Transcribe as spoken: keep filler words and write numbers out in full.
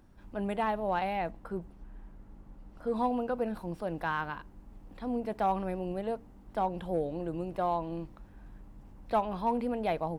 มันไม่ได้เพราะว่าแอบคือคือห้องมันก็เป็นของส่วนกลางอะถ้ามึงจะจองทำไมมึงไม่เลือกจองโถงหรือมึงจองจองห้องที่มันใหญ่กว่าห